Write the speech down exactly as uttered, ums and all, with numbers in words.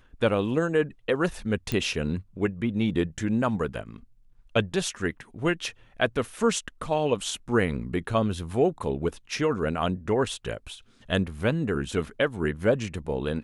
that a learned arithmetician would be needed to number them. A district which, at the first call of spring, becomes vocal with children on doorsteps and vendors of every vegetable in